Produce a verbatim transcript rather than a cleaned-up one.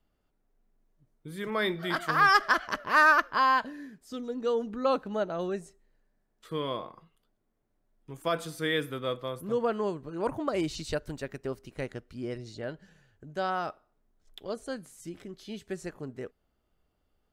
Zi mai indiciu. Sunt lângă un bloc, mă, auzi? Pă. Nu face să ies de data asta. Nu, bă, nu, oricum ai ieșit și atunci că te ofticai că pierzi, gen. Dar o să-ți zic în cincisprezece secunde.